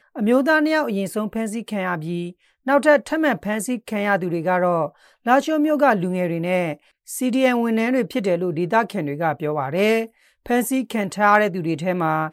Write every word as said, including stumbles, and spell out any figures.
အမျိုးသားနှစ်ယောက်အရင်ဆုံးဖမ်းဆီးခံရပြီးနောက်ထပ်ထပ်မံဖမ်းဆီးခံရသူတွေကတော့လာရှိုးမြို့ကလူငယ်တွေနဲ့ စီ ဒီ အမ် ဝန်ထမ်းတွေဖြစ်တယ်လို့ဒေသခံတွေကပြောပါတယ်။ဖမ်းဆီးခံထားရတဲ့သူတွေထဲမှာ